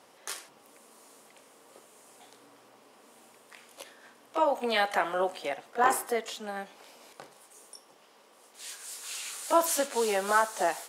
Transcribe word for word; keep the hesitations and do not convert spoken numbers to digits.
Pougniatam lukier plastyczny. Podsypuję matę